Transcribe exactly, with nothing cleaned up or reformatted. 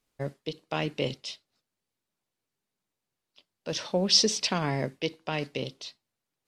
bit by bit. But horses tire bit by bit.